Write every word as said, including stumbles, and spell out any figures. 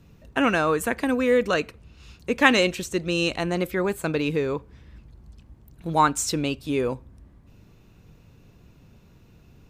I don't know. Is that kind of weird? Like, it kind of interested me. And then if you're with somebody who wants to make you